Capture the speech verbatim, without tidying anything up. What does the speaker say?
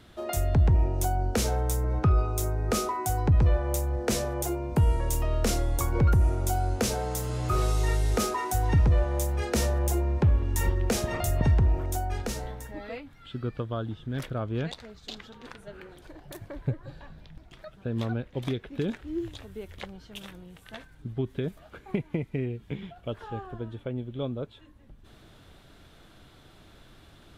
Przygotowaliśmy prawie. Czekaj, jeszcze muszę buty zawinąć. Tutaj mamy obiekty. Obiekty niesiemy na miejsce. Buty. Patrzcie, jak to będzie fajnie wyglądać.